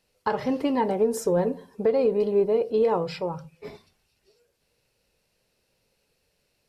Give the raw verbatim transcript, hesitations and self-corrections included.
Argentinan egin zuen bere ibilbide ia osoa.